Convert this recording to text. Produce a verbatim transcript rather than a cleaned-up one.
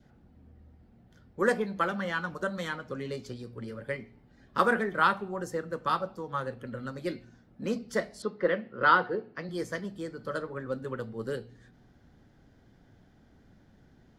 உலகின் பழமையான முதன்மையான தொழிலை செய்யக்கூடியவர்கள். அவர்கள் ராகுவோடு சேர்ந்து பாபத்துவமாக இருக்கின்ற நிலைமையில் நீச்ச சுக்கிரன், ராகு, அங்கே சனி கேது தொடர்புகள் வந்துவிடும் போது